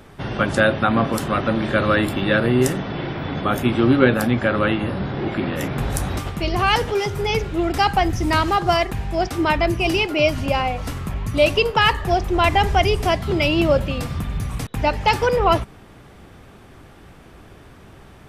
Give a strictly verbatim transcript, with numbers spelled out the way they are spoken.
पंचायतनामा postmortem की कार्रवाई की जा रही है, बाकी जो भी वैधानिक कार्रवाई है वो की जाएगी। फिलहाल पुलिस ने इस भ्रूण का पंचनामा पर पोस्टमार्टम के लिए भेज दिया है, लेकिन बात पोस्टमार्टम पर ही खत्म नहीं होती। जब तक उन